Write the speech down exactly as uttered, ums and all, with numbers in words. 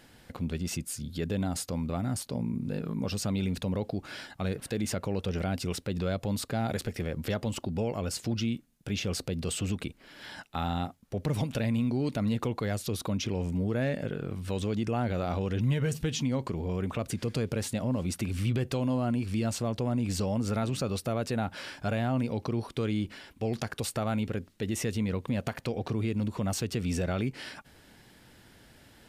V dvetisícjedenásť dvanásť možno sa mýlim v tom roku, ale vtedy sa kolotoč vrátil späť do Japonska, respektíve v Japonsku bol, ale z Fuji prišiel späť do Suzuki. A po prvom tréningu tam niekoľko jazdcov skončilo v múre, vo zvodidlách a hovorím, nebezpečný okruh. Hovorím, chlapci, toto je presne ono. Vy z tých vybetónovaných, vyasfaltovaných zón zrazu sa dostávate na reálny okruh, ktorý bol takto stavaný pred päťdesiatimi rokmi a takto okruhy jednoducho na svete vyzerali.